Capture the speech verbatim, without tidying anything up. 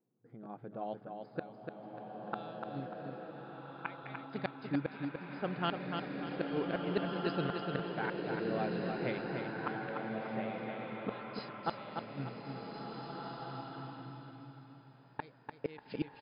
Picking off a dolphin also. Um, I, I think I'm too bad sometimes. sometimes so, I mean, this, this, is, this is a fact that I realize, like, hey, hey, I'm insane. But, um, I, I, if, if